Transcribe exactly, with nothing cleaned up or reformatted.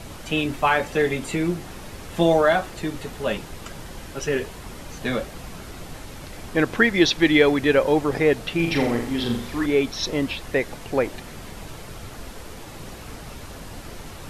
Team five thirty-two, four F, tube to plate. Let's hit it. Let's do it. In a previous video, we did an overhead T-joint using three eighths inch thick plate.